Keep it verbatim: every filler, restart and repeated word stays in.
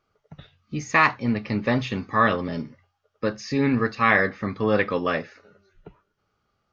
He sat in the Convention Parliament, but soon retired from political life.